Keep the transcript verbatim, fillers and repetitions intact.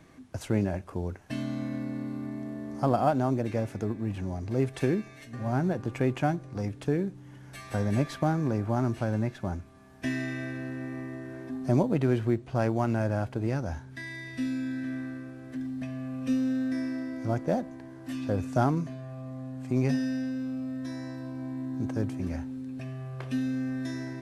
a three-note chord. I like, no, I'm going to go for the original one. Leave two, one at the tree trunk, leave two, play the next one, leave one and play the next one. And what we do is we play one note after the other. Like that. So thumb, finger, and third finger.